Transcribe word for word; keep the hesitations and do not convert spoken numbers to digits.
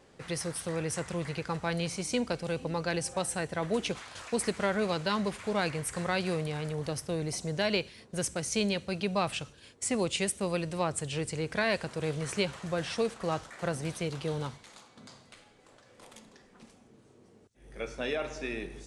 Присутствовали сотрудники компании «Сисим», которые помогали спасать рабочих после прорыва дамбы в Курагинском районе. Они удостоились медалей за спасение погибавших. Всего чествовали двадцать жителей края, которые внесли большой вклад в развитие региона. Красноярцы